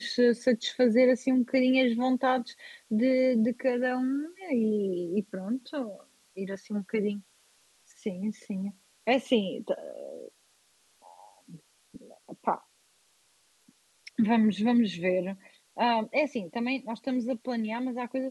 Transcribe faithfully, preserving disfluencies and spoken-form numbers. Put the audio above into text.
se satisfazer assim um bocadinho as vontades de de cada um e e pronto, ir assim um bocadinho. Sim, sim. É assim, ta opá, vamos vamos ver. Ah, é assim, também nós estamos a planear, mas há coisas